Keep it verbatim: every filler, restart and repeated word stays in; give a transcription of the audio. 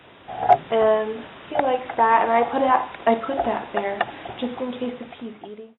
and he likes that, and I put it, I put that there just in case if he's eating.